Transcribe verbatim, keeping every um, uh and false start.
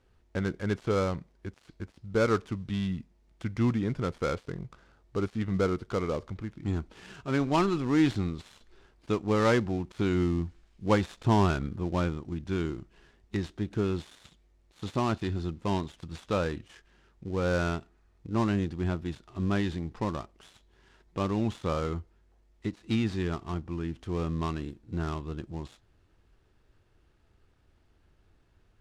and it, and it's uh it's it's better to be to do the internet fasting, but it's even better to cut it out completely. Yeah, I mean, one of the reasons that we're able to waste time the way that we do is because society has advanced to the stage where not only do we have these amazing products, but also it's easier, I believe, to earn money now than it was.